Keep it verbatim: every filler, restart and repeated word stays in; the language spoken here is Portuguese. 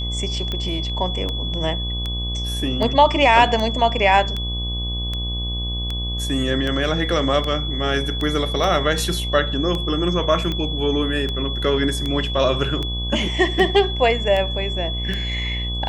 esse tipo de, de conteúdo, né? Sim. Muito mal criada, muito mal criado. Sim, a minha mãe ela reclamava, mas depois ela falou, ah, vai assistir o South Park de novo? Pelo menos abaixa um pouco o volume aí, pra não ficar ouvindo esse monte de palavrão. Pois é, pois é.